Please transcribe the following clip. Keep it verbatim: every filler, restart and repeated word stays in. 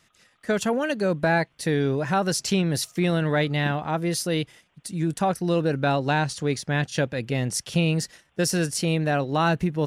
Coach, I want to go back to how this team is feeling right now. Obviously, you talked a little bit about last week's matchup against Kings. This is a team that a lot of people